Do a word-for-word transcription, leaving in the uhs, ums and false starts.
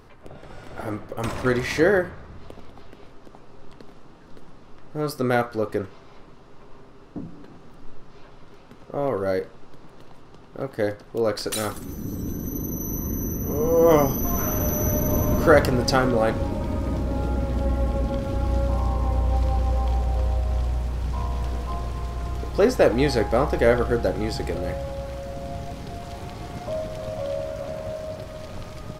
I'm, I'm pretty sure. How's the map looking? Alright. Okay, we'll exit now. Oh, crack in the timeline. It plays that music, but I don't think I ever heard that music in there.